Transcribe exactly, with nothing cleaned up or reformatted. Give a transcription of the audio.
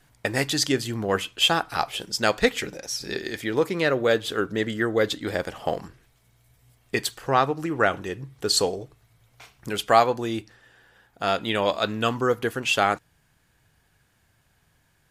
And that just gives you more shot options. Now picture this. If you're looking at a wedge, or maybe your wedge that you have at home, it's probably rounded, the sole. There's probably, uh, you know, a number of different shots.